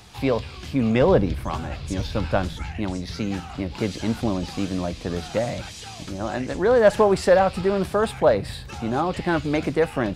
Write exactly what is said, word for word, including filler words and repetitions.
feel humility from it. You know, sometimes, you know, when you see, you know, kids influenced even like to this day, you know, and really that's what we set out to do in the first place, you know, to kind of make a difference.